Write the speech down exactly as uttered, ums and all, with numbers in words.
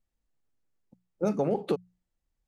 なんかもっと